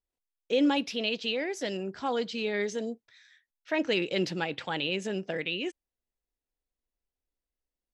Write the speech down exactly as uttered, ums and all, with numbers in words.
in my teenage years and college years, and frankly, into my twenties and thirties,